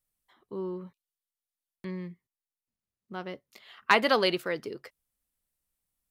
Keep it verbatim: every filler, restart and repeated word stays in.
Ooh. Mm. Love it. I did a Lady for a Duke.